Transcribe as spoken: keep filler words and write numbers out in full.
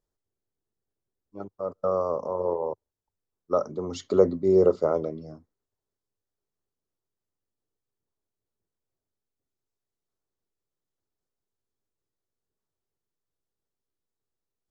يا نهار ده اه. لا دي مشكلة كبيرة فعلا يعني.